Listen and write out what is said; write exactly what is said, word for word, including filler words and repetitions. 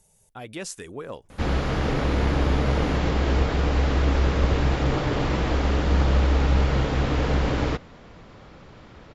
I guess they will.